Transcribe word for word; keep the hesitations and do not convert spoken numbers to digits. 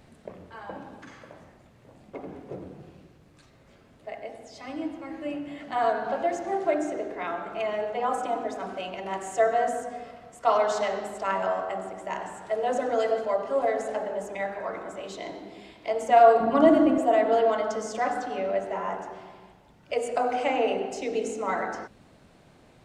Um, but it's shiny and sparkly. Um, but there's four points to the crown, and they all stand for something, and that's service, scholarship, style, and success. And those are really the four pillars of the Miss America organization. And so one of the things that I really wanted to stress to you is that it's okay to be smart.